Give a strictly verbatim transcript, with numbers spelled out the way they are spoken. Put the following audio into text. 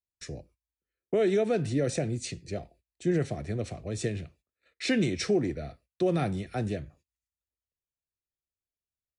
说，我有一个问题要向你请教，军事法庭的法官先生，是你处理的多纳尼案件吗？